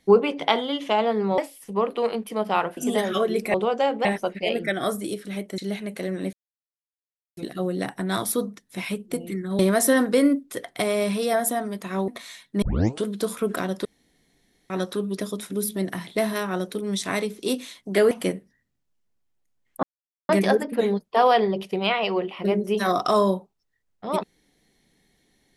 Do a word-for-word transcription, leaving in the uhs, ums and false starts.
وبتقلل فعلا الموضوع، بس برضو انت ما تعرفي كده هقول لك، الموضوع ده انا بيحصل فاهمك فعلا. انا قصدي ايه في الحته اللي احنا اتكلمنا عليها في الاول. لا انا اقصد في حته ان هو يعني مثلا بنت آه هي مثلا متعوده ان هي على طول بتخرج، على طول على طول بتاخد فلوس من اهلها، على طول مش عارف ايه الجو كده. انت قصدك في جوزها المستوى الاجتماعي والحاجات دي. بالمستوى اه. اه